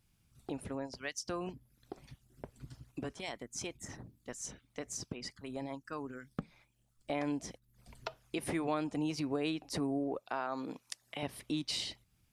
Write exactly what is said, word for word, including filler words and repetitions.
influence redstone. But yeah, that's it. That's that's basically an encoder. And if you want an easy way to um, have each